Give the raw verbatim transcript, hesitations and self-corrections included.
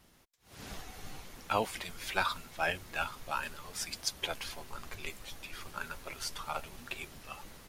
Auf dem flachen Walmdach war eine Aussichtsplattform angelegt, die von einer Balustrade umgeben war.